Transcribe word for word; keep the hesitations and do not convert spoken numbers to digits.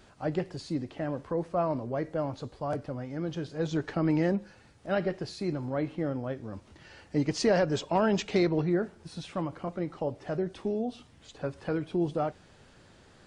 I get to see the camera profile and the white balance applied to my images as they're coming in, and I get to see them right here in Lightroom. And you can see I have this orange cable here. This is from a company called Tether Tools, just have tether tools dot com.